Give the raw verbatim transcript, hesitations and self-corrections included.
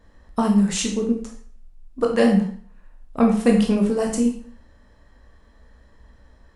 I know she wouldn't. But then, I'm thinking of Letty.